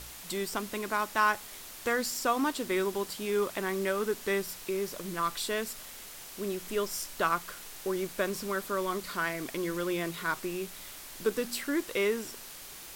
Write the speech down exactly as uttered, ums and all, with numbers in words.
do something about that. There's so much available to you, and I know that this is obnoxious when you feel stuck or you've been somewhere for a long time and you're really unhappy. But the truth is,